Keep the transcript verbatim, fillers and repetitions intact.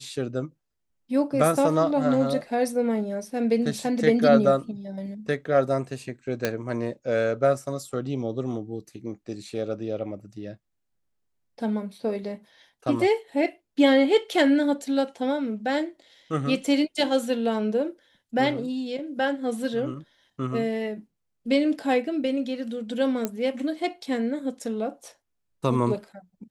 şişirdim. Yok Ben sana estağfurullah, ne hı hı, olacak her zaman ya. Sen beni teş- sen de beni tekrardan dinliyorsun yani. tekrardan teşekkür ederim. Hani e, ben sana söyleyeyim olur mu bu teknikler işe yaradı yaramadı diye. Tamam, söyle. Bir de Tamam. hep yani hep kendini hatırlat, tamam mı? Ben Hı hı. yeterince hazırlandım. Hı Ben hı. iyiyim. Ben Hı hazırım. hı. Hı hı. Ee, benim kaygım beni geri durduramaz diye. Bunu hep kendine hatırlat. Tamam. Mutlaka.